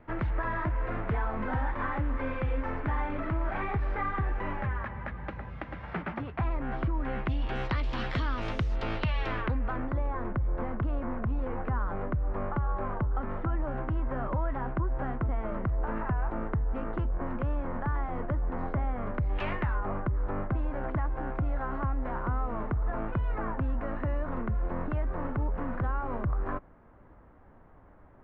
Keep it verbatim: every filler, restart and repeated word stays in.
Spaß, glaube an dich, weil du es schaffst. Die M-Schule, die ist einfach krass. Und beim Lernen, da geben wir Gas. Ob Schulhofwiese oder Fußballfeld, wir kicken den Ball, bis es schellt. Viele Klassentiere haben wir auch. Sie gehören hier zum guten Brauch.